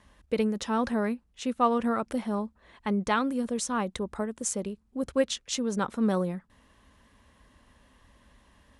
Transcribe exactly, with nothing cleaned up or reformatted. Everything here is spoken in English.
Bidding the child hurry, she followed her up the hill and down the other side to a part of the city with which she was not familiar.